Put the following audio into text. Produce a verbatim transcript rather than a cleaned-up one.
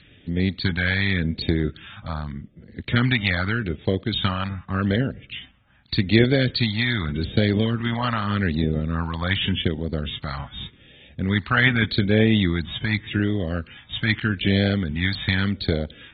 me today and to um, come together to focus on our marriage, to give that to you and to say, Lord, we want to honor you in our relationship with our spouse. And we pray that today you would speak through our speaker, Jim, and use him to